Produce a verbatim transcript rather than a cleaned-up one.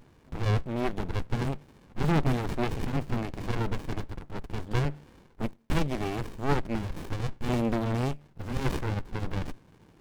Miért Debrecen? Azért nagyon fontos, és azt mondjuk, hogy erről beszélgettek a podcastben, hogy egyrészt volt messze elindulni az elsőlepőbe.